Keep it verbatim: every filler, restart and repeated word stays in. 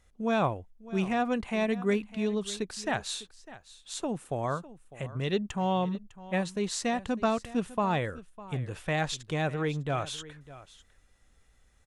Well, we haven't had a great deal of success so far, admitted Tom, as they sat about the fire in the fast-gathering dusk.